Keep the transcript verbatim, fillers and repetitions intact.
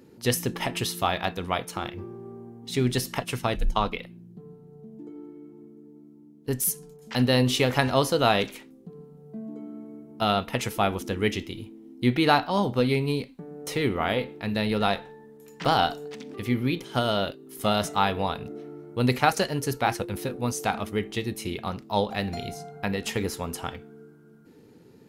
just to petrify at the right time. She would just petrify the target. It's and then she can also like uh, petrify with the rigidity. You'd be like, oh, but you need two, right? And then you're like, but if you read her first I one, when the caster enters battle, inflict one stat of rigidity on all enemies, and it triggers one time.